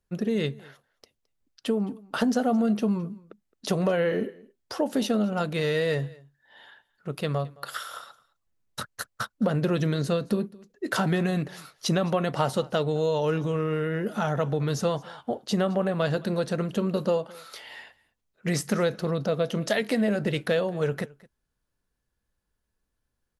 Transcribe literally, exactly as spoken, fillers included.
사람들이 좀, 한 사람은 좀 정말 프로페셔널하게 그렇게 막 만들어주면서 또 가면은 지난번에 봤었다고 얼굴 알아보면서 어, 지난번에 마셨던 것처럼 좀 더 더 리스트레토로다가 좀 짧게 내려드릴까요? 뭐 이렇게